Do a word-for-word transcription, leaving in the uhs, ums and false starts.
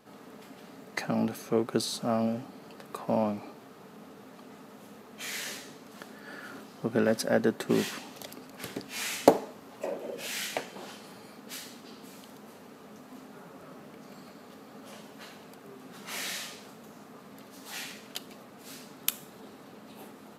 Can't focus on the coin. Okay, let's add the tube.